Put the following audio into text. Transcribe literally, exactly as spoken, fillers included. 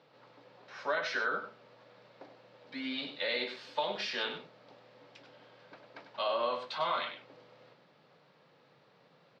pressure be a function of time?